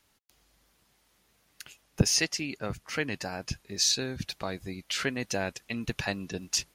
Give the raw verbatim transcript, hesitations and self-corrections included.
The City of Trinidad is served by the Trinidad Independent